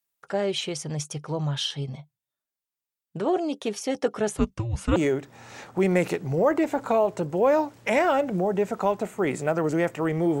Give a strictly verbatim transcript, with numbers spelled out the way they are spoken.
кающиеся на стекло машины. Дворники всю эту красоту we make it more difficult to boil and more difficult to freeze. In other words, we have to remove